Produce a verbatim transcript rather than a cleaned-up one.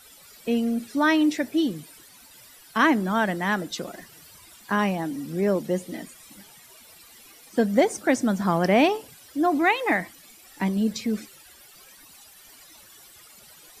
In flying trapeze, I'm not an amateur. I am real business. So this Christmas holiday, no brainer. I need to